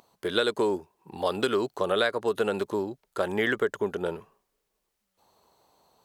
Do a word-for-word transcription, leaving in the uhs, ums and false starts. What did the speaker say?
పిల్లలకు మందులు కొనలేకపోతున్నందుకు కన్నీళ్లు పెట్టుకుంటున్నాను.